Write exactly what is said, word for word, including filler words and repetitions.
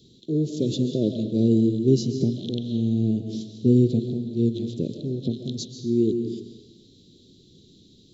Oh, fashion type ni guys, basic kampung, uh, play kampung game, have that whole kampung spirit.